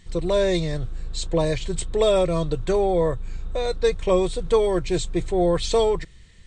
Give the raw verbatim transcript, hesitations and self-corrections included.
the laying and splashed its blood on the door. Uh, they closed the door just before soldiers